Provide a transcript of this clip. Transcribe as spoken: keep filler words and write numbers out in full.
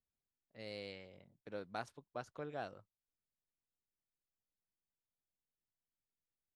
Eh, pero vas, vas colgado.